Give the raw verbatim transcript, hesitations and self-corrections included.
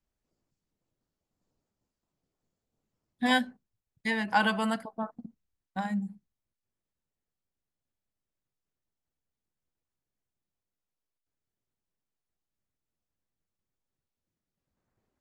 Heh, evet, arabana kapan. Aynen.